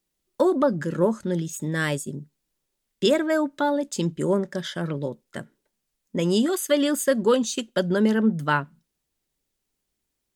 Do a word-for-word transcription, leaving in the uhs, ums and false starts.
Оба грохнулись на земь. Первая упала чемпионка Шарлотта. На нее свалился гонщик под номером два.